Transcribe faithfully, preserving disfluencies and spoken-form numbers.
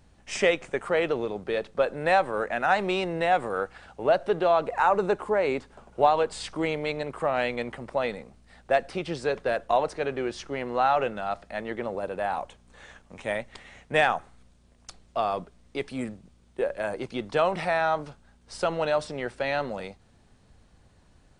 Shake the crate a little bit, but never, and I mean never, let the dog out of the crate while it's screaming and crying and complaining. That teaches it that all it's got to do is scream loud enough and you're going to let it out. Okay? Now, uh, if you, uh, if you don't have someone else in your family